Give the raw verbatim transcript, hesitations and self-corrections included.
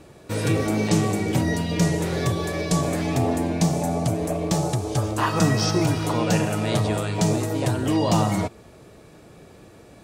Abro un surco vermello en media lúa.